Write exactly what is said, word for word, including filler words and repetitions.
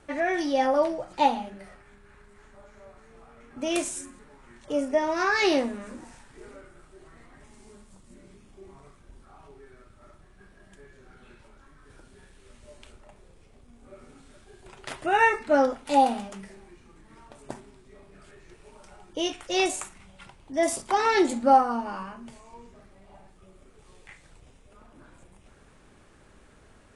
Yellow egg. This is the lion. Purple egg. It is the SpongeBob.